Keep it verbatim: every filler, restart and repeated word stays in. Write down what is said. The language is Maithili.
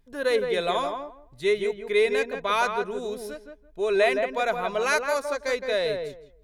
रहि गेलहुँ जे यूक्रेनक बाद रूस पोलैंड पर हमला कऽ सकैत अछि।